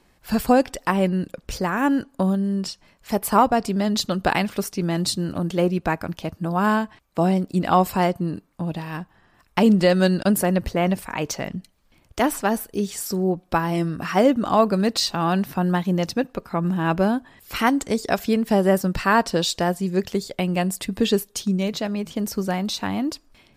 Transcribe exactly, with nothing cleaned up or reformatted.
verfolgt einen Plan und verzaubert die Menschen und beeinflusst die Menschen, und Ladybug und Cat Noir wollen ihn aufhalten oder eindämmen und seine Pläne vereiteln. Das, was ich so beim halben Auge mitschauen von Marinette mitbekommen habe, fand ich auf jeden Fall sehr sympathisch, da sie wirklich ein ganz typisches Teenager-Mädchen zu sein scheint.